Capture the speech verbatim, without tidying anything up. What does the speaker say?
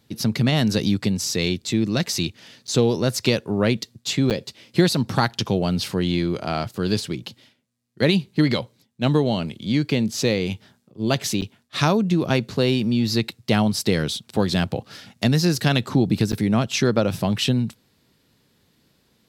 some commands that you can say to Lexi. So let's get right to it. Here are some practical ones for you uh, for this week. Ready? Here we go. Number one, you can say, Lexi, how do I play music downstairs, for example? And this is kind of cool because if you're not sure about a function